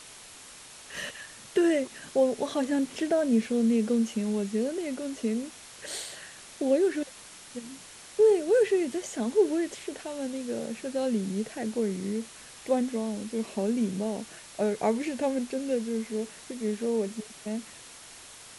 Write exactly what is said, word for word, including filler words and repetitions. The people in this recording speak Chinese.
对，我我好像知道你说的那个共情，我觉得那个共情，我有时候，对，我有时候也在想，会不会是他们那个社交礼仪太过于端庄了，就是好礼貌，而而不是他们真的就是说，就比如说我今天。